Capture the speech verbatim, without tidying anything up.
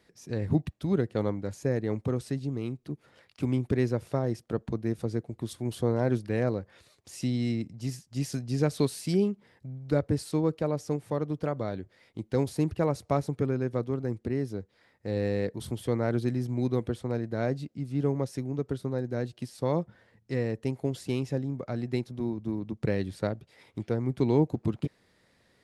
É, Ruptura, que é o nome da série, é um procedimento que uma empresa faz para poder fazer com que os funcionários dela se des- des- desassociem da pessoa que elas são fora do trabalho. Então, sempre que elas passam pelo elevador da empresa, eh, os funcionários eles mudam a personalidade e viram uma segunda personalidade que só eh, tem consciência ali, emba- ali dentro do, do do prédio, sabe? Então é muito louco porque